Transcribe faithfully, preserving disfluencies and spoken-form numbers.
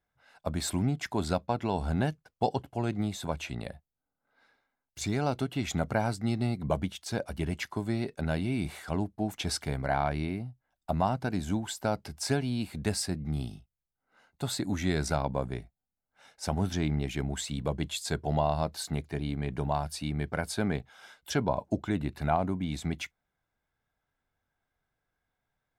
aby sluníčko zapadlo hned po odpolední svačině. Přijela totiž na prázdniny k babičce a dědečkovi na jejich chalupu v Českém ráji a má tady zůstat celých deset dní. To si užije zábavy. Samozřejmě, že musí babičce pomáhat s některými domácími pracemi, třeba uklidit nádobí z myčky